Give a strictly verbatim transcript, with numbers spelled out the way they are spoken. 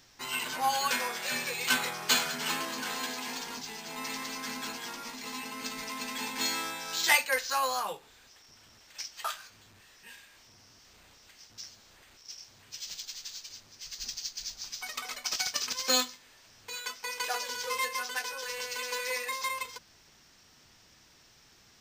Shaker solo!